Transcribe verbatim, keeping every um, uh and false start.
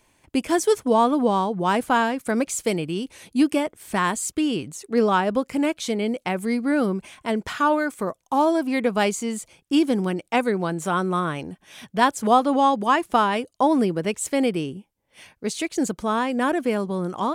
Because with wall-to-wall Wi-Fi from Xfinity, you get fast speeds, reliable connection in every room, and power for all of your devices, even when everyone's online. That's wall-to-wall Wi-Fi only with Xfinity. Restrictions apply, not available in all